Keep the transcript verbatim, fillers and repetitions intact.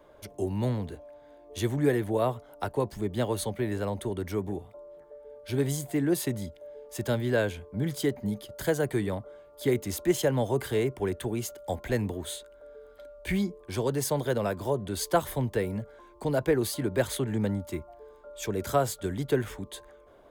au monde. J'ai voulu aller voir à quoi pouvaient bien ressembler les alentours de Jobour. Je vais visiter le Sedi. C'est un village multiethnique, très accueillant, qui a été spécialement recréé pour les touristes en pleine brousse. Puis, je redescendrai dans la grotte de Starfontein, qu'on appelle aussi le berceau de l'humanité. Sur les traces de Littlefoot,